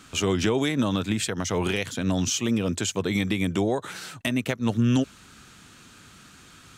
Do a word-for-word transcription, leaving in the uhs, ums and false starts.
sowieso in. Dan het liefst zeg maar zo rechts en dan slingeren tussen wat dingen, dingen door. En ik heb nog nooit